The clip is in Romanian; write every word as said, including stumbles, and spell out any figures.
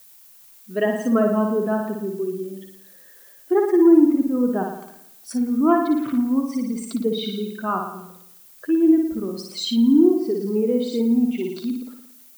Vrea să mai vadă odată pe boier, vrea să-l mai întrebe odată, să-l roage frumos să-i deschidă și lui capul, că el e prost și nu se dumirește în niciun chip